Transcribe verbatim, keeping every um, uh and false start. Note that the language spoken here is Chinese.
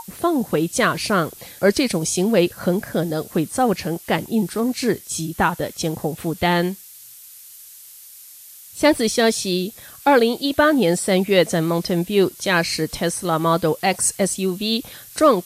放回架上，而这种行为很可能会造成感应装置极大的监控负担。下次消息，二零一八年三月在 Mountain View 驾驶 Tesla Model X S U V 撞